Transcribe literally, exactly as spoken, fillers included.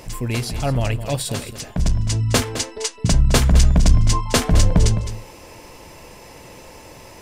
for this harmonic oscillator.